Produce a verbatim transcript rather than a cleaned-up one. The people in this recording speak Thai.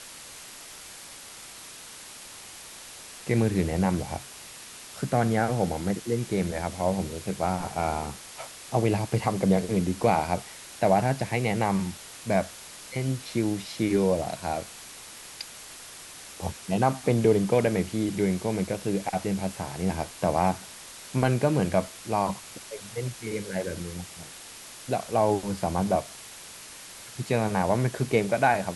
เกมมือถือแนะนำเหรอครับคือตอนเนี้ยผมอะไม่ได้เล่นเกมเลยครับเพราะว่าผมรู้สึกว่าอ่าเอาเวลาไปทำกับอย่างอื่นดีกว่าครับแต่ว่าถ้าจะให้แนะนำแบบเล่นชิลๆเหรอครับผมแนะนำเป็น Duolingo ได้ไหมพี่ Duolingo มันก็คือแอปเรียนภาษานี่แหละครับแต่ว่ามันก็เหมือนกับเราเล่นเกมอะไรแบบนี้นะครับเราเราสามารถแบบพิจารณาว่ามันคือเกมก็ได้ครับ